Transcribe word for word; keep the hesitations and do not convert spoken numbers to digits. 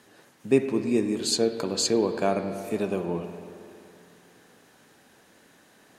Bé podia dir-se que la seua carn era de gos.